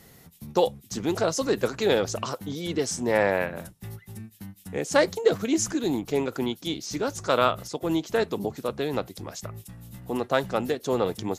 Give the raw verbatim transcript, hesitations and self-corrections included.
と自分から外で出かけるようになりました。あ、いいですね。えー、最近ではフリースクールに見学に行き、しがつからそこに行きたいと目標を立てるようになってきました。こんな短期間で長男の気持